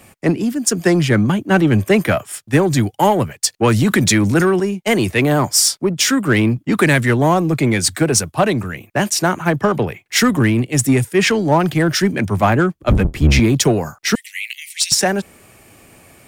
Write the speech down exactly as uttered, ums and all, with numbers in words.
and even some things you might not even think of. They'll do all of it, while you can do literally anything else. With TruGreen, you can have your lawn looking as good as a putting green. That's not hyperbole. TruGreen is the official lawn care treatment provider of the P G A Tour. TruGreen offers a sanitary